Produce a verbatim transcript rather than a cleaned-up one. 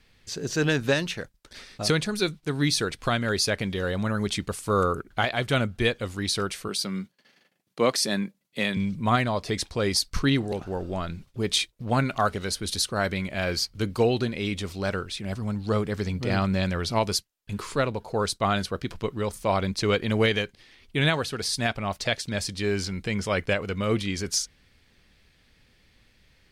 It's, it's an adventure. So in terms of the research, primary, secondary, I'm wondering which you prefer. I, I've done a bit of research for some books, and and mine all takes place pre-World War One, which one archivist was describing as the golden age of letters. You know, everyone wrote everything down right. then. There was all this incredible correspondence where people put real thought into it in a way that, you know, now we're sort of snapping off text messages and things like that with emojis. It's